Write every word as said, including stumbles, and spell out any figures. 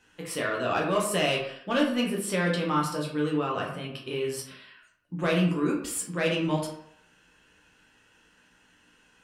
like Sarah, though. I will say one of the things that Sarah J. Maas does really well, I think, is writing groups, writing multiple